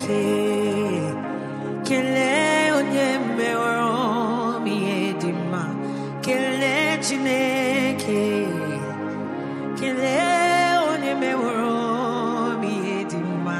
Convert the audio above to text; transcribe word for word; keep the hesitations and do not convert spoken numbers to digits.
Kele onye meworo mi edima. Kele Chineke. Kele onye meworo.